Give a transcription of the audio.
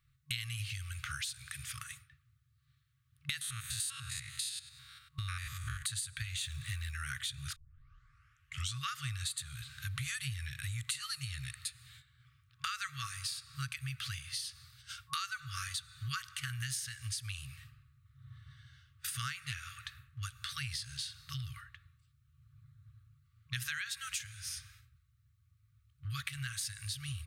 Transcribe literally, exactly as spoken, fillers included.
any human person can find. It facilitates live participation and interaction with. There's a loveliness to it, a beauty in it, a utility in it. Otherwise, look at me please. Otherwise, what can this sentence mean? Find out what pleases the Lord. If there is no truth, what can that sentence mean?